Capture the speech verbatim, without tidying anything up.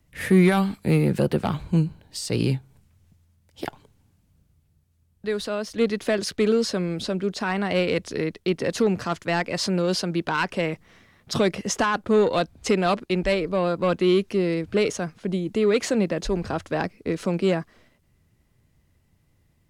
høre, øh, hvad det var, hun sagde her. Det er jo så også lidt et falsk billede, som, som du tegner af, at et, et atomkraftværk er sådan noget, som vi bare kan trykke start på og tænde op en dag, hvor, hvor det ikke øh, blæser. Fordi det er jo ikke sådan, et atomkraftværk øh, fungerer.